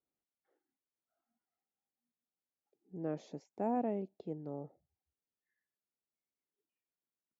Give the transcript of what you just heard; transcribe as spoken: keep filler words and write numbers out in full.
наше старое кино